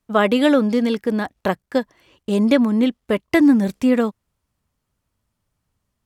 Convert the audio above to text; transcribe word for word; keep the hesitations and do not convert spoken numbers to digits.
വടികളുന്തി നിൽക്കുന്ന ട്രക്ക് എൻറെ മുന്നിൽ പെട്ടെന്ന് നിർത്തിയെടോ.